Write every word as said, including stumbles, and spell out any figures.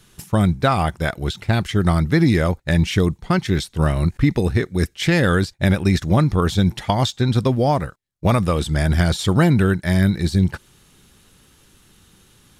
front dock that was captured on video and showed punches thrown, people hit with chairs, and at least one person tossed into the water. One of those men has surrendered and is in